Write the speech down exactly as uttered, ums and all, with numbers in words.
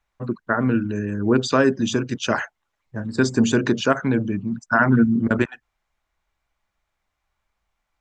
برضه كنت عامل آه، ويب سايت لشركة شحن، يعني سيستم شركة شحن بتتعامل ما بين.